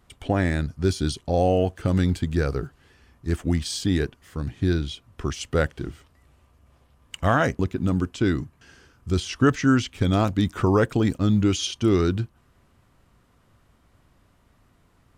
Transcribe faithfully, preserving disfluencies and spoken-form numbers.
plan, this is all coming together if we see it from his perspective. All right, look at number two. The scriptures cannot be correctly understood